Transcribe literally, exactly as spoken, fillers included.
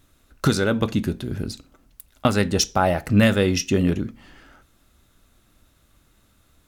Közelebb a kikötőhöz. Az egyes pályák neve is gyönyörű.